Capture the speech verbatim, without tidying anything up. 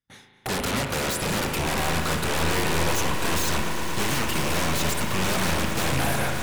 Kuinka nopeasti herkillä raamukautuilla leirin olosuhteissa ja virkiä realisesta tulee aina päiväerään.